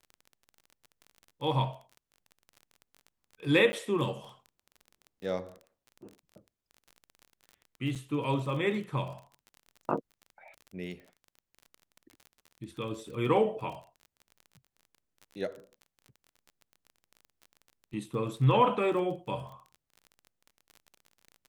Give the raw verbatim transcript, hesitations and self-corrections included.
Oha. Lebst du noch? Ja. Bist du aus Amerika? Nee. Bist du aus Europa? Ja. Bist du aus Nordeuropa?